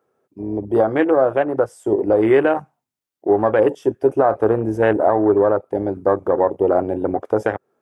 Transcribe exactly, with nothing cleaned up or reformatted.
م- بيعملوا اغاني بس قليله، وما بقتش بتطلع ترند زي الاول ولا بتعمل ضجه برضو، لان اللي مكتسح